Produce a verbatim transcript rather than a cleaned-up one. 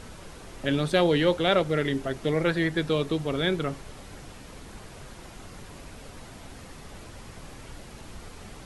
Él no se abolló, claro, pero el impacto lo recibiste todo tú por dentro.